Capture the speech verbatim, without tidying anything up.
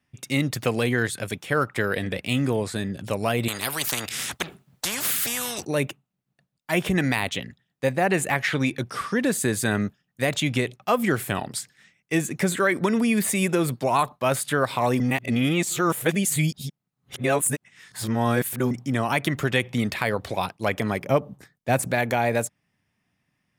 into the layers of a character and the angles and the lighting and everything. But do you feel like, I can imagine that that is actually a criticism that you get of your films? Is because, right, when we see those blockbuster Hollywood, you know, I can predict the entire plot. Like, I'm like, oh, that's a bad guy. That's